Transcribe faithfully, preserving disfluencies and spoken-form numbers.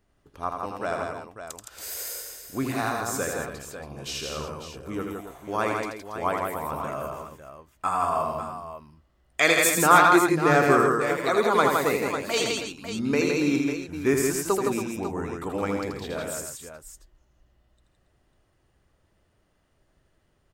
Popcorn Prattle. We have a segment on this show that we are quite, quite fond of. Um, and it's not, it's never, every time I think, maybe, maybe this is the week where we're going to just